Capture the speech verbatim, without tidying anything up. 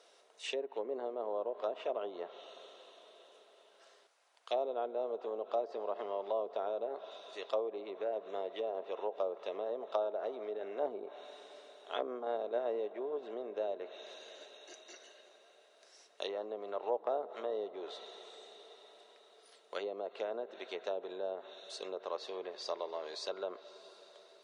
الشرك ومنها ما هو رقى شرعية. قال العلامة ابن قاسم رحمه الله تعالى في قوله باب ما جاء في الرقى والتمائم، قال أي من النهي عما لا يجوز من ذلك، أي أن من الرقى ما يجوز، وهي ما كانت بكتاب الله سنة رسوله صلى الله عليه وسلم